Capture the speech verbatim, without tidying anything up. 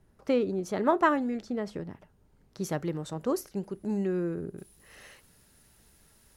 initialement par une multinationale qui s'appelait Monsanto. C'est une, une,